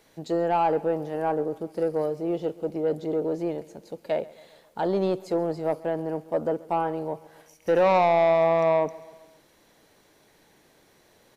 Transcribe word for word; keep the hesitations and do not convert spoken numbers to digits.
in generale, poi in generale con tutte le cose, io cerco di reagire così, nel senso, ok, all'inizio uno si fa prendere un po' dal panico, però